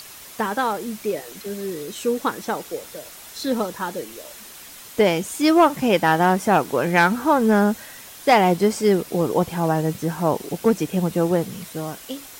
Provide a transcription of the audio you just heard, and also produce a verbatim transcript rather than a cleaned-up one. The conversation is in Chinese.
达到一点就是舒缓效果的适合它的油。对，希望可以达到效果。然后呢再来就是我我调完了之后，我过几天我就问你说，诶